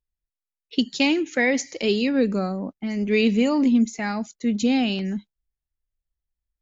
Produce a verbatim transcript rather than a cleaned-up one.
He came first a year ago, and revealed himself to Jane.